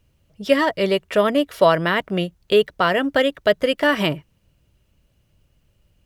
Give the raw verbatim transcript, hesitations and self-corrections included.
यह electronic format में एक पारंपरिक पत्रिका हैं.